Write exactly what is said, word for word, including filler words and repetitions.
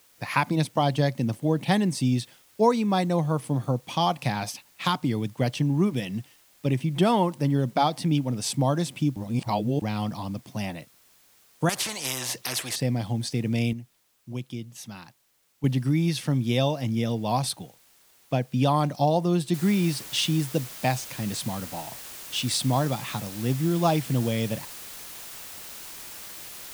The Happiness Project and the Four Tendencies, or you might know her from her podcast, Happier with Gretchen Rubin. But if you don't, then you're about to meet one of the smartest people around on the planet. Gretchen is, as we say in my home state of Maine, wicked smart, with degrees from Yale and Yale Law School. But beyond all those degrees, she's the best kind of smart of all. She's smart about how to live your life in a way that